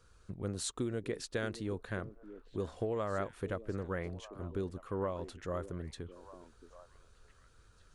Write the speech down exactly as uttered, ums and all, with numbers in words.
When the schooner gets down to your camp, we'll haul our outfit up in the range and build a corral to drive them into.